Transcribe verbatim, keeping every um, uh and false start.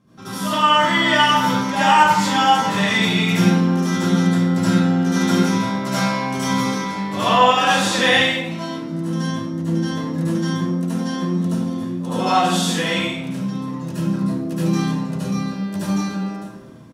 Sorry, I forgot your name. Oh, what a shame. Oh, what a shame.